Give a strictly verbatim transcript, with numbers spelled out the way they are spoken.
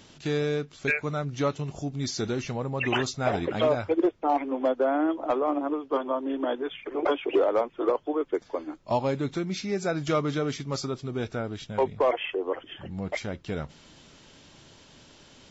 که فکر کنم جاتون خوب نیست، صدای شما رو ما درست نداریم. اگه داخل صحن اومدم الان هنوز برنامه مجلس شروع نشده، الان صدا خوبه فکر کنم. آقای دکتر میشه یه ذره جابجا بشید ما صداتون رو بهتر بشنویم؟ خب باشه باشه. متشکرم.